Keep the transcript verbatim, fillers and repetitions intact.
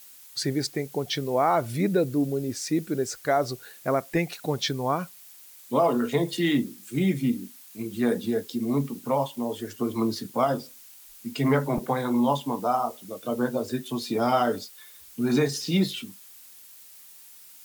O serviço tem que continuar, a vida do município, nesse caso, ela tem que continuar? Cláudio, a gente vive um dia a dia aqui muito próximo aos gestores municipais, e quem me acompanha no nosso mandato, através das redes sociais, no exercício